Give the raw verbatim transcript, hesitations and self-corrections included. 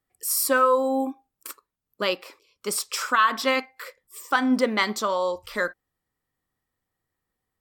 so, like, this tragic, fundamental character.